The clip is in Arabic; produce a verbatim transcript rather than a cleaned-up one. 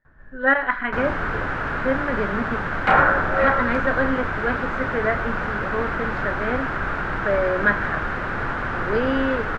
لا حاجات فيلم جنتك. لا انا عايزه اقول لك واحد صفر ده انتي، هو كان شغال في متحف و